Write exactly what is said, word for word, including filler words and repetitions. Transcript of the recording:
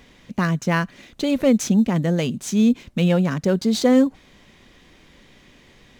大家这一份情感的累积，没有亚洲之声，